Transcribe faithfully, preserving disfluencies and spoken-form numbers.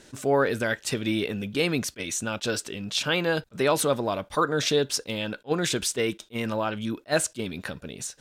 Four is their activity in the gaming space, not just in China. They also have a lot of partnerships and ownership stake in a lot of U S gaming companies.